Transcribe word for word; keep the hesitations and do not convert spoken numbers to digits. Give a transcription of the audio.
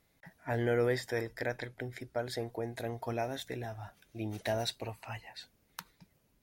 Al noroeste del cráter principal se encuentran coladas de lava, limitadas por fallas.